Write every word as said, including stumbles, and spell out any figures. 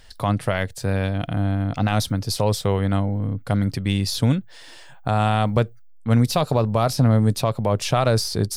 contract uh, uh, announcement is also, you know, coming to be soon. Uh, but when we talk about Barca and when we talk about Charas, it's